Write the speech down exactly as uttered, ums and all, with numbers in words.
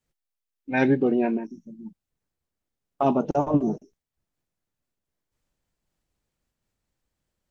मैं भी बढ़िया, मैं भी बढ़िया। हाँ बताओ ना।